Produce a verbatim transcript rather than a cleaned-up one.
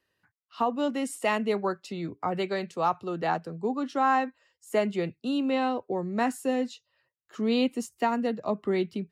How will they send their work to you? Are they going to upload that on Google Drive, send you an email or message? Create a standard operating